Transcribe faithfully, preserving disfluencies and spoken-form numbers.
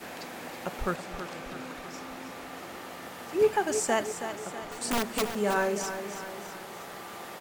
a person. Do you have a set of personal K P Is